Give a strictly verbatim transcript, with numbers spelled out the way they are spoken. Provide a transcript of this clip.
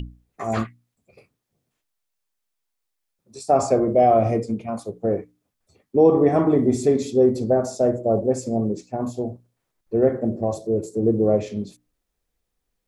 Um, just ask that we bow our heads in council prayer. Lord, we humbly beseech thee to vouchsafe thy blessing on this council, direct and prosper its deliberations.